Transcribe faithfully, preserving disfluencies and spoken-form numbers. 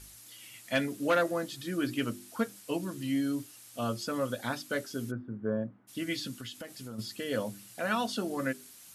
And what I wanted to do is give a quick overview of some of the aspects of this event, give you some perspective on scale, and I also wanted